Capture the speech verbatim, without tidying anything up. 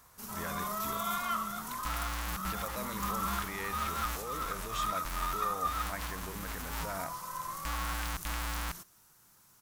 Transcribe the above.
διαδίκτυο. Και πατάμε λοιπόν create your poll. Εδώ σημαντικό, αν και μπορούμε και μετά